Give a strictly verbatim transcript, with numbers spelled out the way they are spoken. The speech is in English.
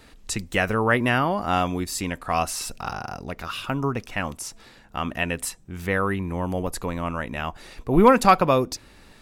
together right now. Um, we've seen across uh, like a hundred accounts, um, and it's very normal what's going on right now. But we want to talk about